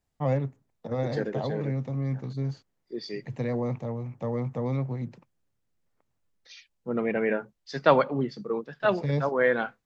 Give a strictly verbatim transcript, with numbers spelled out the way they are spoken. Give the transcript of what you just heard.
A ver, Qué eh, chévere, qué está chévere. aburrido también, entonces Sí, sí. estaría bueno, está bueno, está bueno, está bueno el jueguito. Bueno, mira, mira. Esa está buena. Uy, esa pregunta está, bu- está Entonces, buena.